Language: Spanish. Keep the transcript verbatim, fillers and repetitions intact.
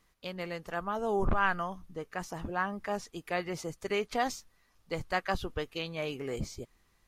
En el entramado urbano, de casas blancas y calles estrechas, destaca su pequeña iglesia.